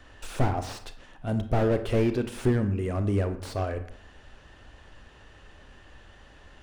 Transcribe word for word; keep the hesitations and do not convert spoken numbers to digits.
fast and barricaded firmly on the outside.